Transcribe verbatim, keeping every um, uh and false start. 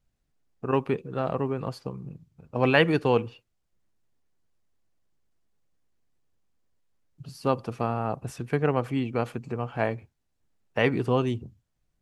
روبن، لا روبن اصلا هو اللعيب ايطالي. بالظبط. ف بس الفكره ما فيش بقى في الدماغ حاجه. لعيب ايطالي.